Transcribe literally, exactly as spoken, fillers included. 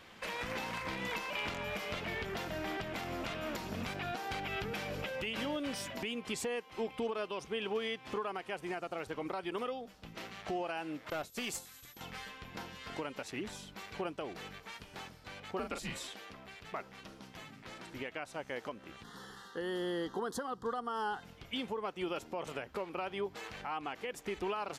Dilluns vint-i-set d'octubre de dos mil vuit, programa que has dinat a través de Com Ràdio número quaranta-sis. quaranta-sis? quaranta-u. quaranta-sis. Bueno, estigui a casa que compti. Eh, comencem el programa informatiu d'esports de Com Ràdio amb aquests titulars